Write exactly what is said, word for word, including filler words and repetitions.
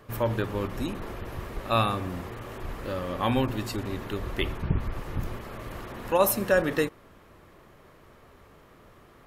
informed about the um, uh, amount which you need to pay. Processing time, it takes